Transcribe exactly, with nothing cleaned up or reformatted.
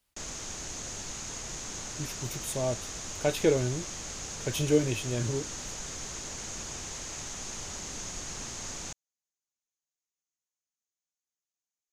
Üç buçuk saat. Kaç kere oynadın? Kaçıncı oynayışın yani bu?